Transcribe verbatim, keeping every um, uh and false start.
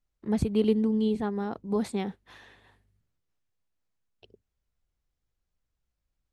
masih dilindungi sama bosnya.